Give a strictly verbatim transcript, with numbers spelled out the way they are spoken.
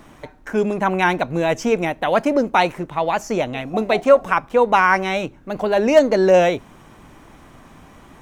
คือมึงทำงานกับมืออาชีพไงแต่ว่าที่มึงไปคือภาวะเสี่ยงไงมึงไปเที่ยวผับเที่ยวบาร์ไงมันคนละเรื่องกันเลย